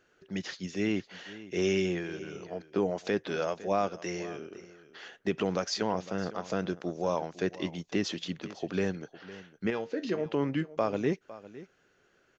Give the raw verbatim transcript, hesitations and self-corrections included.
maîtrisé et euh, on peut en fait avoir des, euh, des plans d'action afin, afin de pouvoir en fait éviter ce type de problème. Mais en fait, j'ai entendu parler